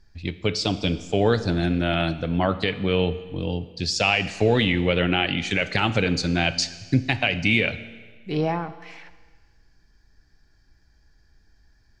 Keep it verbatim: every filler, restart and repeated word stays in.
you put something forth, and then uh, the market will will decide for you whether or not you should have confidence in that, in that idea. Yeah.